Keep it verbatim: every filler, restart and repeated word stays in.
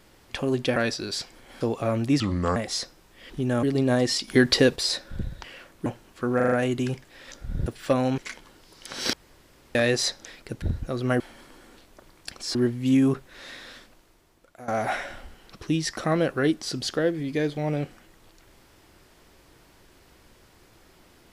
totally jack prices. So um, these are nice. You know, really nice ear tips, variety, the foam. Guys, that was my review. Uh, please comment, rate, subscribe if you guys want to